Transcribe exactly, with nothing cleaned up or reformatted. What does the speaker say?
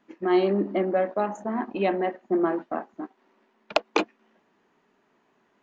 Ismail Enver Paza y Ahmed Cemal Paza.